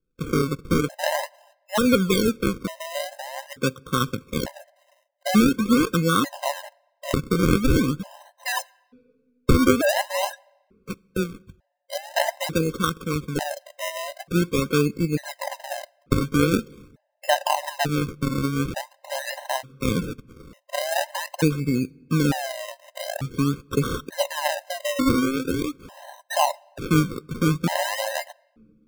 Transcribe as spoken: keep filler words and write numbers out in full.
One of the very first book processes. He, he unlocked the hearing. When we talk to him to the people, they even hear it. Is the most he's